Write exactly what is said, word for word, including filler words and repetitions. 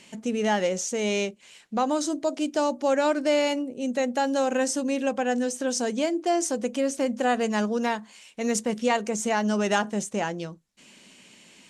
actividades. Eh, vamos un poquito por orden, intentando resumirlo para nuestros oyentes, ¿o te quieres centrar en alguna en especial que sea novedad este año?